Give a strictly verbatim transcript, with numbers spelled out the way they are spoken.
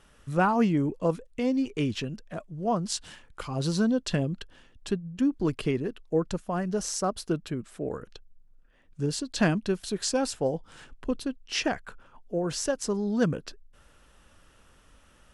value of any agent at once causes an attempt to duplicate it or to find a substitute for it. This attempt, if successful, puts a check or sets a limit